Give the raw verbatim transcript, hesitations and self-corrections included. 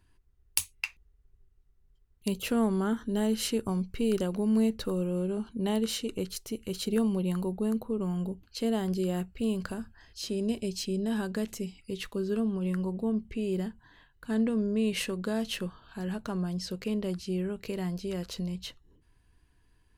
Ekyoma narishi omupiira gw'omwetorooro narishi ekiti ekiri omu muringo gw'enkurungu ky'erangi ya pinka kiine ekiine ahagati ekikozire omu muringo gw'omupiira kandi omu maisho gaakyo hariho akamanyiso k'endagiririro k'erangi ya kinekye.